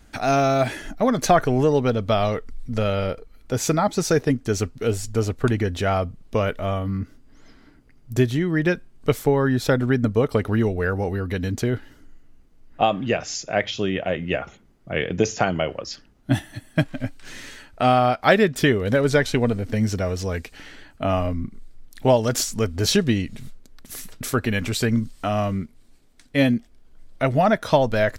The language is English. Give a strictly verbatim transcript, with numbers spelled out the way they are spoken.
Uh, I want to talk a little bit about the the synopsis. I think does a does a pretty good job. But um, did you read it before you started reading the book? Like, were you aware what we were getting into? Um, yes, actually, I yeah. I, this time I was. uh, I did too, and that was actually one of the things that I was like, um, well, let's let this should be f- freaking interesting. Um, and I want to call back